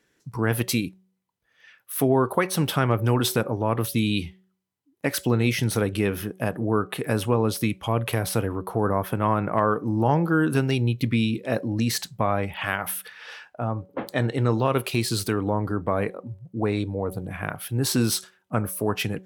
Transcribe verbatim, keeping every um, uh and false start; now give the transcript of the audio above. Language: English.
brevity. For quite some time, I've noticed that a lot of the explanations that I give at work, as well as the podcasts that I record off and on, are longer than they need to be, at least by half. Um, and in a lot of cases, they're longer by way more than a half. And this is unfortunate.